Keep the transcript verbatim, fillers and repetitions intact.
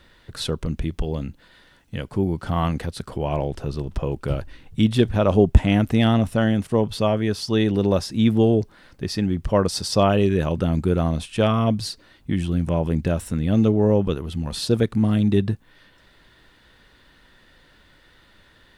Serpent people, and you know, Kukulkan, Quetzalcoatl, Tezcatlipoca. Egypt had a whole pantheon of Therianthropes, obviously, a little less evil. They seemed to be part of society. They held down good, honest jobs, usually involving death in the underworld, but it was more civic-minded.